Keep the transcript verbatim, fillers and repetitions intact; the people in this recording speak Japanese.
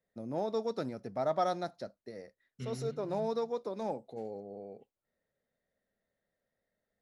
のノードごとによってバラバラになっちゃって、そうするとノードごとのこ